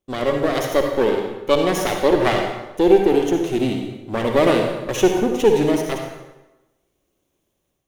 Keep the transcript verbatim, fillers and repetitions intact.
समारंभ आसतात पळय तेन्ना साकर भात तरेतरेच्यो खिरी मणगणें अशे खुबशे जिनस आसतात.